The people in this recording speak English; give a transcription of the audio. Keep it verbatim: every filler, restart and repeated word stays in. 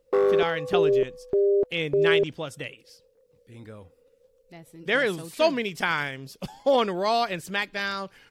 to our intelligence in ninety plus days. Bingo. That's in, there that's is so, so many times on Raw and SmackDown